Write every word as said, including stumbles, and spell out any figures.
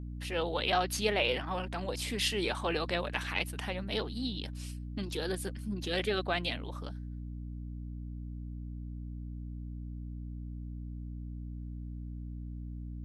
是我要积累，然后等我去世以后留给我的孩子，它就没有意义。你觉得这你觉得这个观点如何？